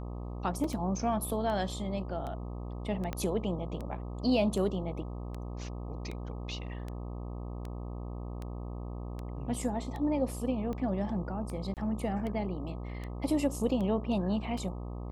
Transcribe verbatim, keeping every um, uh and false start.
好像小红书上搜到的是那个叫什么九鼎的鼎吧，一言九鼎的鼎。福鼎肉片。而主要是他们那个福鼎肉片，我觉得很高级的是，他们居然会在里面，它就是福鼎肉片，你一开始